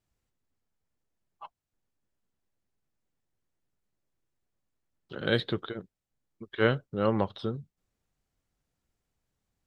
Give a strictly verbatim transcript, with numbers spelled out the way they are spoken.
Echt? Okay. Okay. Ja, macht Sinn.